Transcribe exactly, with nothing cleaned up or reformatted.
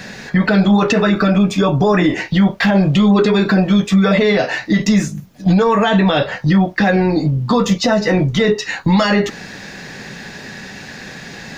You can do whatever you can do to your body. You can do whatever you can do to your hair. It is no radical. You can go to church and get married.